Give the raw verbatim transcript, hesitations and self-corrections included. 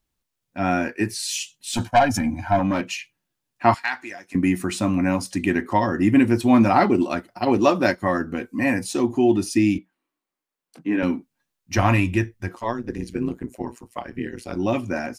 uh, it's surprising how much, how happy I can be for someone else to get a card, even if it's one that I would like. I would love that card, but man, it's so cool to see, you know, Johnny get the card that he's been looking for for five years. I love that.